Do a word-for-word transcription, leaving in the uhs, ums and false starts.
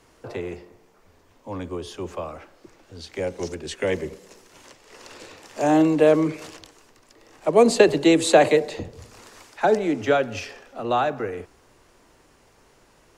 only goes so far, as Gert will be describing. And um, I once said to Dave Sackett, how do you judge a library?